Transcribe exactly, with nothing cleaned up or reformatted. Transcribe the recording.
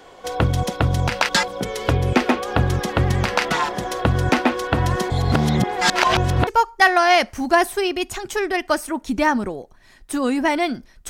십억 달러의 부가 수입이 창출될 것으로 기대하므로 주 의회는